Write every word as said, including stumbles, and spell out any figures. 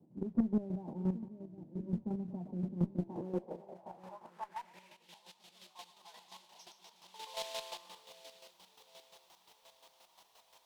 We can go that way. We can go that way.